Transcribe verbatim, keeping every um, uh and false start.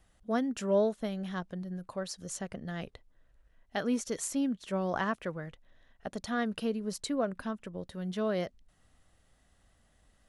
One droll thing happened in the course of the second night. At least it seemed droll afterward. At the time, Katie was too uncomfortable to enjoy it.